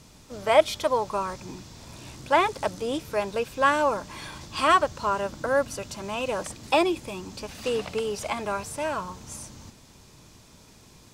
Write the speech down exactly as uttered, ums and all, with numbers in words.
vegetable garden. Plant a bee-friendly flower. Have a pot of herbs or tomatoes, anything to feed bees and ourselves.